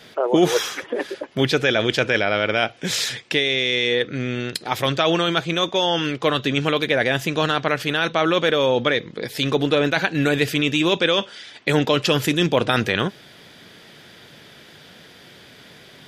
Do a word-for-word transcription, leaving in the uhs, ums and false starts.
Ah, bueno, Uf, bueno. mucha tela, mucha tela, la verdad. Que mmm, afronta uno, imagino, con, con optimismo lo que queda. Quedan cinco jornadas para el final, Pablo, pero, hombre, cinco puntos de ventaja. No es definitivo, pero es un colchoncito importante, ¿no?